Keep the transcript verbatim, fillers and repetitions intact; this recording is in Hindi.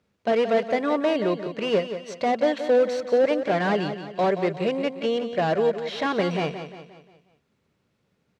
परिवर्तनों में लोकप्रिय स्टेबलफोर्ड स्कोरिंग प्रणाली और विभिन्न टीम प्रारूप शामिल हैं।